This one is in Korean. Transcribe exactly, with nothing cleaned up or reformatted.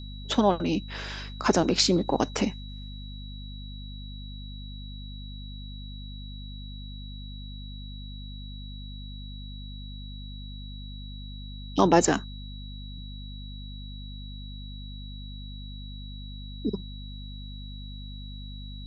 천 원이 가장 맥심일 것 같아. 어, 맞아.